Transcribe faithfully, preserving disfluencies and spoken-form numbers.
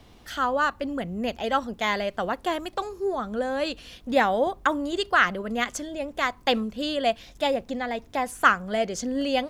เขาอะเป็นเหมือนเน็ตไอดอลของแกเลยแต่ว่าแกไม่ต้องห่วงเลยเดี๋ยวเอางี้ดีกว่าเดี๋ยววันนี้ฉันเลี้ยงแกเต็มที่เลยแกอยากกินอะไรแกสั่งเลยเดี๋ยวฉันเลี้ยง